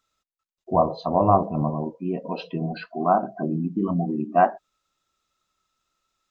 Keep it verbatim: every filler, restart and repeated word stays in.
Qualsevol altra malaltia osteomuscular que limiti la mobilitat.